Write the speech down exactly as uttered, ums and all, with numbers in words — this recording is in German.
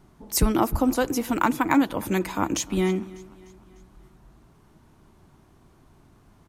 Option aufkommt, sollten Sie von Anfang an mit offenen Karten spielen.